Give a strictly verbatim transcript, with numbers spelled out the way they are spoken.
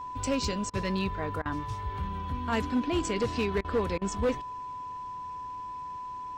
expectations for the new program. I've completed a few recordings with